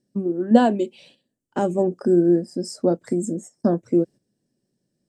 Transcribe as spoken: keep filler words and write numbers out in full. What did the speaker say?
on a, mais avant que ce soit prise, enfin pris au